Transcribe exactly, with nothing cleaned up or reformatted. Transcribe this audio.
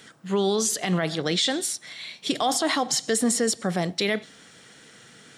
rules and regulations. He also helps businesses prevent data